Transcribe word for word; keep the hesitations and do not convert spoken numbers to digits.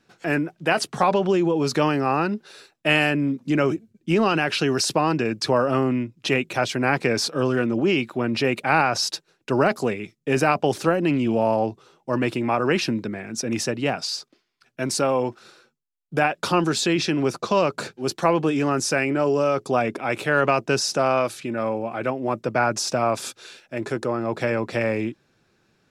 And that's probably what was going on. And, you know, Elon actually responded to our own Jake Kastrenakis earlier in the week when Jake asked directly, is Apple threatening you all or making moderation demands? And he said yes. And so that conversation with Cook was probably Elon saying, no, look, like, I care about this stuff. You know, I don't want the bad stuff. And Cook going, okay, okay.